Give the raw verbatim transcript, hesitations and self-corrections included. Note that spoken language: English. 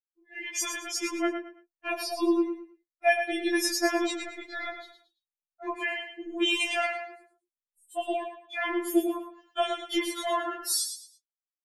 four, down four, uh, gift cards.